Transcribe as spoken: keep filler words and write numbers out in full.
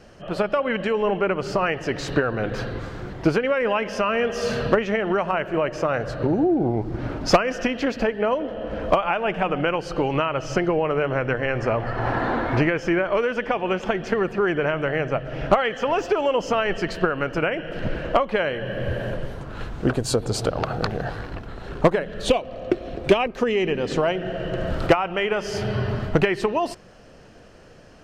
So I thought we would do a little bit of a science experiment. Does anybody like science? Raise your hand real high if you like science. Ooh, science teachers take note? Oh, I like how the middle school, not a single one of them had their hands up. Did you guys see that? Oh, there's a couple. There's like two or three that have their hands up. All right, so let's do a little science experiment today. Okay, we can set this down right here. Okay, so God created us, right? God made us. Okay, so we'll